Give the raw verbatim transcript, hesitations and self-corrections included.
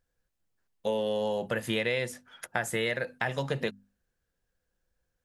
¿O prefieres hacer algo que te